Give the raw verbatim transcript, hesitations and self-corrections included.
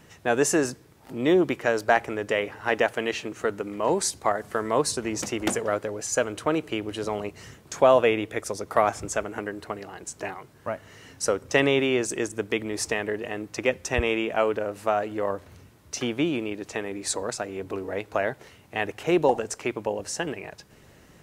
Now this is new because back in the day, high definition for the most part, for most of these T Vs that were out there, was seven twenty p, which is only twelve eighty pixels across and seven hundred twenty lines down. Right. So ten eighty is, is the big new standard, and to get ten eighty out of uh, your T V, you need a ten eighty source, that is a Blu-ray player, and a cable that's capable of sending it.